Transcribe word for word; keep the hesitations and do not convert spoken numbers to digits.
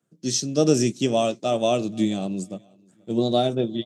dışında da zeki varlıklar vardı dünyamızda. Ve buna dair de bir